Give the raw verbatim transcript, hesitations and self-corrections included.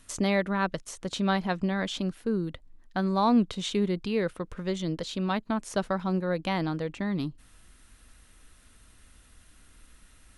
snared rabbits that she might have nourishing food, and longed to shoot a deer for provision that she might not suffer hunger again on their journey.